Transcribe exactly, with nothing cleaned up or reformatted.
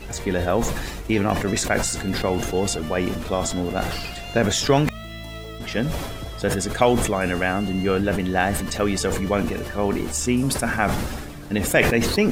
vascular health, even after risk factors are controlled for, so weight and class and all of that. They have a strong function, so if there's a cold flying around and you're living life and tell yourself you won't get the cold, it seems to have an effect. They think